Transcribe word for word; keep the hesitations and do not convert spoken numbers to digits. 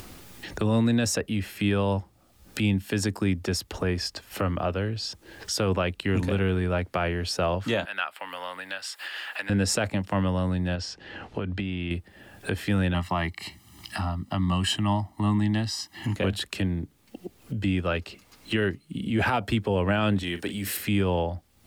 The loneliness that you feel being physically displaced from others. So like you're okay. literally like by yourself yeah. in that form of loneliness. And then the second form of loneliness would be the feeling of like um, emotional loneliness, okay. which can be like you're, you have people around you, but you feel